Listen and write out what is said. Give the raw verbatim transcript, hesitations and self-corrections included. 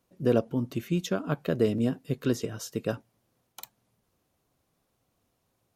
della Pontificia Accademia Ecclesiastica.